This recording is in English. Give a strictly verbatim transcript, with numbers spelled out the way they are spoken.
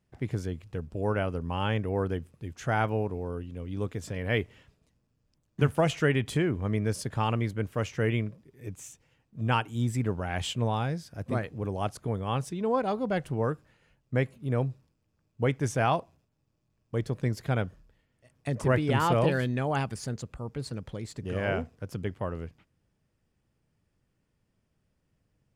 because they, they're bored out of their mind, or they've, they've traveled, or, you know, you look at saying, hey, they're frustrated too. I mean, this economy has been frustrating. It's not easy to rationalize, I think, right. what a lot's going on. So, you know what? I'll go back to work, make, you know, wait this out, wait till things kind of And to be themselves. out there and know I have a sense of purpose and a place to yeah, go. Yeah, that's a big part of it.